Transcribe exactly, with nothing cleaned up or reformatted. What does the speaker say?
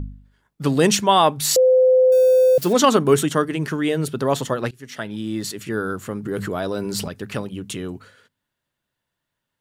the lynch mobs, the lynch mobs are mostly targeting Koreans, but they're also targeting, like, if you're Chinese, if you're from Ryukyu Islands, like, they're killing you too.